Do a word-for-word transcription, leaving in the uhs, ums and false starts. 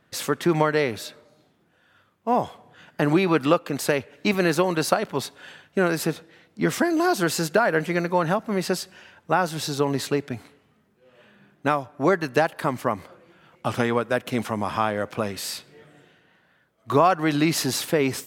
for two more days. Oh, and we would look and say, even his own disciples, you know, they said, your friend Lazarus has died. Aren't you going to go and help him? He says, Lazarus is only sleeping. Now, where did that come from? I'll tell you what, that came from a higher place. God releases faith